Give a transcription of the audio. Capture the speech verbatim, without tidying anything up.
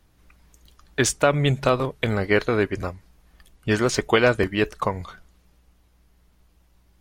Está ambientado en la Guerra de Vietnam y es la secuela de Viet Cong.